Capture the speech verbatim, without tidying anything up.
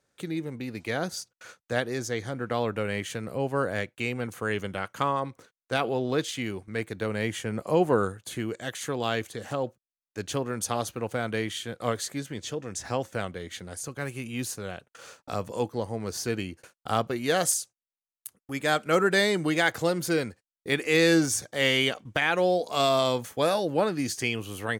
can even be the guest, that is a one hundred dollars donation over at gaming for haven dot com. That will let you make a donation over to Extra Life to help the Children's Hospital Foundation, oh, excuse me, Children's Health Foundation. I still got to get used to that, of Oklahoma City. Uh, but yes, we got Notre Dame, we got Clemson. It is a battle of, well, one of these teams was ranked